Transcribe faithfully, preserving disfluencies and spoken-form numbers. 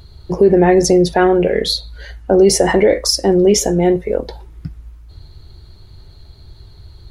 Include the magazine's founders, Elisa Hendricks and Lisa Manfield.